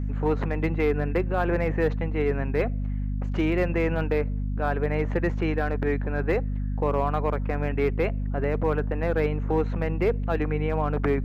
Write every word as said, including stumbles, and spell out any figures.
റീഇൻഫോഴ്സ്മെൻറ്റും ചെയ്യുന്നുണ്ട്, ഗാൽവനൈസേഷനും ചെയ്യുന്നുണ്ട്. സ്റ്റീൽ എന്ത് ചെയ്യുന്നുണ്ട്? ഗാൽവനൈസ്ഡ് സ്റ്റീലാണ് ഉപയോഗിക്കുന്നത് കൊറോണ കുറയ്ക്കാൻ വേണ്ടിയിട്ട്. അതേപോലെ തന്നെ റീഇൻഫോഴ്സ്മെൻറ്റ് അലുമിനിയമാണ് ഉപയോഗിക്കുന്നത്.